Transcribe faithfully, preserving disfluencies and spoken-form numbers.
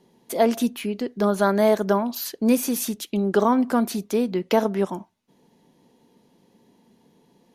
Cette altitude, dans un air dense, nécessite une grande quantité de carburant.